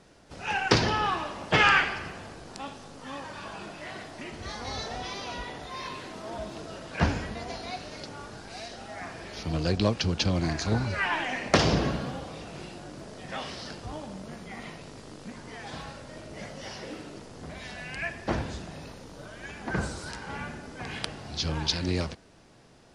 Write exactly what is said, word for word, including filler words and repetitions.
From a leg lock to a toe and ankle. Jones ending up